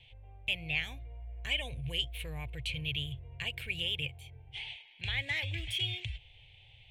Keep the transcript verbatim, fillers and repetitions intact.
And now, I don't wait for opportunity. I create it. My night routine?